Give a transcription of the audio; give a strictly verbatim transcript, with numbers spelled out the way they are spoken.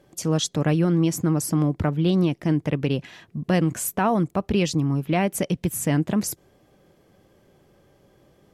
что район местного самоуправления Кентербери Бэнкстаун по-прежнему является эпицентром